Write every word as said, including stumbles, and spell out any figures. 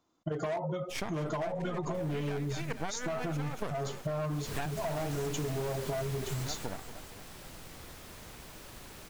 Like all, like all biblical names, Stefan has forms in all major world languages.